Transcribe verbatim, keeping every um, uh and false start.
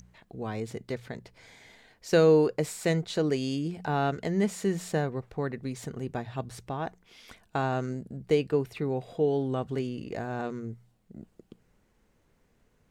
Why is it different? So essentially, um, and this is uh, reported recently by HubSpot, um, they go through a whole lovely um,